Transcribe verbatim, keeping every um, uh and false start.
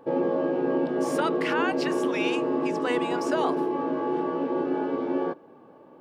Subconsciously, he's blaming himself.